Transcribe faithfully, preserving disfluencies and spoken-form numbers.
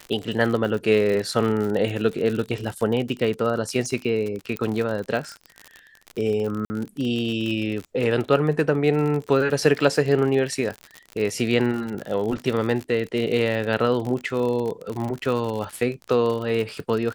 inclinándome a lo que son, es lo que, es lo que es la fonética y toda la ciencia que, que conlleva detrás. Eh, y eventualmente también poder hacer clases en universidad. Eh, si bien eh, últimamente te he agarrado mucho, mucho afecto, eh, he podido